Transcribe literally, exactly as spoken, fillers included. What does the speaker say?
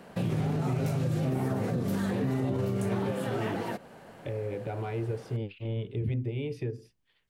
é, dar mais assim evidências